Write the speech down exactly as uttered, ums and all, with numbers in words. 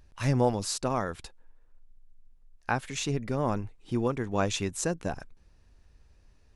I am almost starved." After she had gone, he wondered why she had said that.